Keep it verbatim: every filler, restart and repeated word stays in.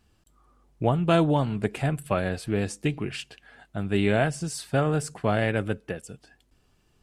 One by one the campfires were extinguished, and the oasis fell as quiet as the desert.